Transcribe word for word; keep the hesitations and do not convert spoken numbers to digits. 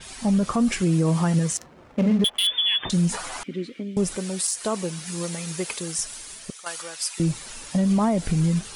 On the contrary, Your Highness, in the it was the most stubborn who remained victors, replied Ravsky, and in my opinion,